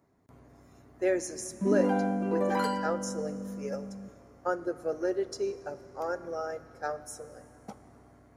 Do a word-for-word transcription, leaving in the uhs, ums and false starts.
There's a split within the counseling field on the validity of online counseling.